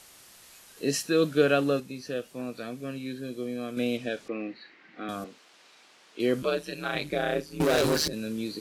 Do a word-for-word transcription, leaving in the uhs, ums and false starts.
it's still good. I love these headphones. I'm going to use them. Going to be my main headphones. Um, earbuds at night, guys. You guys listen to music.